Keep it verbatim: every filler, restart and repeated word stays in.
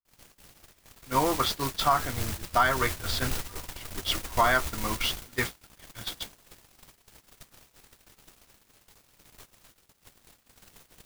Noah was still targeting the direct ascent approach, which required the most lift capacity.